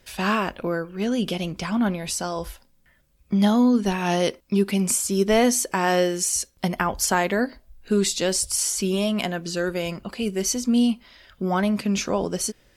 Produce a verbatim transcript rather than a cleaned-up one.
fat or really getting down on yourself, know that you can see this as an outsider who's just seeing and observing, okay, this is me wanting control. This is